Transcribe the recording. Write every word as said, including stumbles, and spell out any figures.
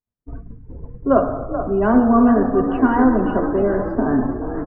Look, the young woman is with child and shall bear a son.